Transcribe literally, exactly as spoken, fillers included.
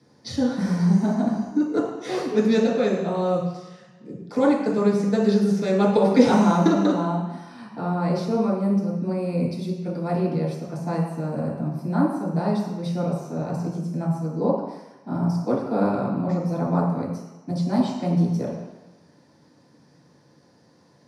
Что? Вот у меня такой кролик, который всегда бежит за своей морковкой. Ага, да. Еще момент, вот мы чуть-чуть проговорили, что касается там, финансов, да, и чтобы еще раз осветить финансовый блок, сколько может зарабатывать начинающий кондитер?